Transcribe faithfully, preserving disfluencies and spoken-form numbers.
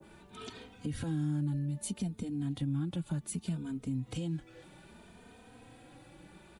Efa nanome antsika ny tenin'Andriamanitra fa antsika manteny tena.